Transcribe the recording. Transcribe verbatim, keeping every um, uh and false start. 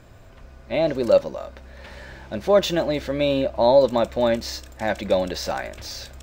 And we level up. Unfortunately for me, all of my points have to go into science.